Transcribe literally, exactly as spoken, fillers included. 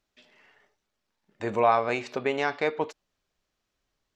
Vyvolávají v tobě nějaké pocity?